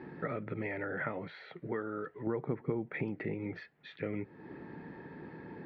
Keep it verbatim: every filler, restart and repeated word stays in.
of the manor house were Rococo paintings, stone